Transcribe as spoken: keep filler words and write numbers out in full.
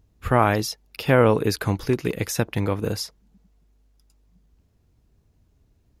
Prize, Carol is completely accepting of this.